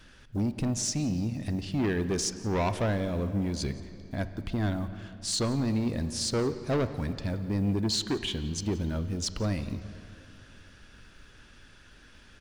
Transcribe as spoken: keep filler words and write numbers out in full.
We can see and hear this Raphael of music at the piano. So many and so eloquent have been the descriptions given of his playing.